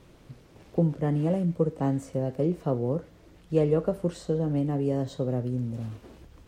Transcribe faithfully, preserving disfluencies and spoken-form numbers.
Comprenia la importància d'aquell favor i allò que forçosament havia de sobrevindre.